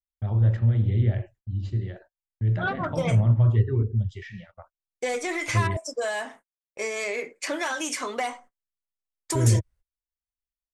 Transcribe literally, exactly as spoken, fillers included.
然后再成为爷爷一系列，因为大概哦，对朝鲜王朝也就是这么几十年吧。对，就是他所以这个呃成长历程呗，中青对